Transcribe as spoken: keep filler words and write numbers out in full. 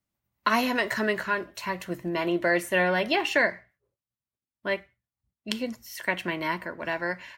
I haven't come in contact with many birds that are like, yeah, sure. Like, you can scratch my neck or whatever.